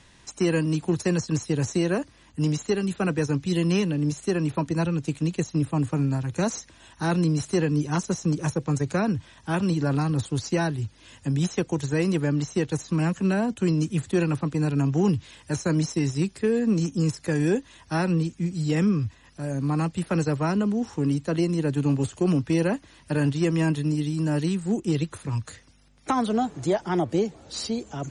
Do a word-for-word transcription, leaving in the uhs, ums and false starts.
ministeran'ny kolotsaina sy ny serasera, ny ministeran'ny fanabeazam-pirenena, ny ministeran'ny fampianarana teknika sy ny fanofanana arak'asa, ary ny ministeran'ny asa sy ny asa-panjakana, ary ny lalàna sosialy. Misy ankoatr'izay ny avy amin'ny sehatra tsy miankina toy ny ivitoerana fampianarana ambony, Samy Sezik, ny I N S K E ary ny U I M. Manampy fanazavana moa ny Italien Radio Don Bosco Mompera, Randria miandry ny Rinarivo, Eric Frank. Tanjona dia anabe sy